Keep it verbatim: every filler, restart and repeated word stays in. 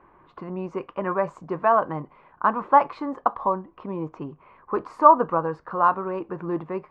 to the music in Arrested Development, and Reflections upon Community, which saw the brothers collaborate with Ludwig